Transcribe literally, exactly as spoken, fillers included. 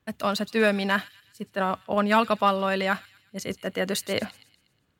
että on se työ minä, sitten on jalkapalloilija ja sitten tietysti